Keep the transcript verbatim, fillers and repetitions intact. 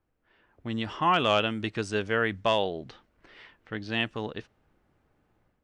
when you highlight them because they're very bold. For example, if